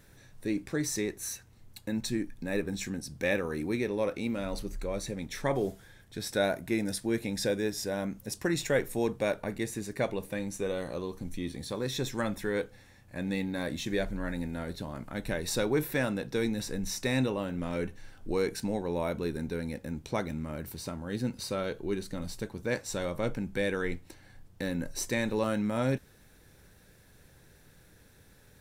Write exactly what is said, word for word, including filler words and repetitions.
the presets into Native Instruments Battery. We get a lot of emails with guys having trouble just uh, getting this working. So there's um, it's pretty straightforward, but I guess there's a couple of things that are a little confusing. So let's just run through it, and then uh, you should be up and running in no time. Okay, so we've found that doing this in standalone mode works more reliably than doing it in plugin mode for some reason. So we're just going to stick with that. So I've opened Battery in standalone mode.